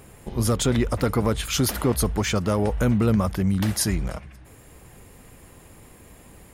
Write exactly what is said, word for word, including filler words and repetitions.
Zaczęli atakować wszystko, co posiadało emblematy milicyjne.